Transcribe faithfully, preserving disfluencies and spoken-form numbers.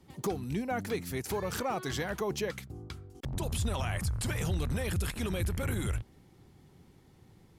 Kom nu naar QuickFit voor een gratis airco-check. Topsnelheid tweehonderdnegentig kilometer per uur.